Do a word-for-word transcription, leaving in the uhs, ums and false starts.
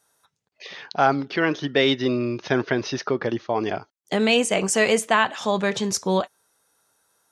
I'm currently based in San Francisco, California. Amazing. So is that Holberton School